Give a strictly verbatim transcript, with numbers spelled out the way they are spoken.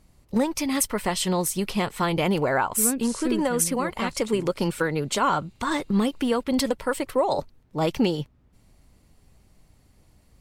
LinkedIn has professionals you can't find anywhere else, including those who aren't actively looking for a new job, but might be open to the perfect role, like me.